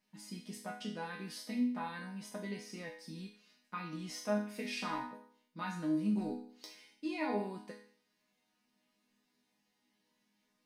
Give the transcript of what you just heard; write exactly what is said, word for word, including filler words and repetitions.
Assim que os partidários tentaram estabelecer aqui a lista fechada, mas não vingou. E a outra